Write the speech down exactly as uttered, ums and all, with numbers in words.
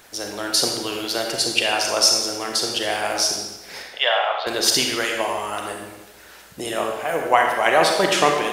and learned some blues. I took some jazz lessons and learned some jazz. And yeah, I was into Stevie Ray Vaughan, and you know, I had a wide variety. I also played trumpet.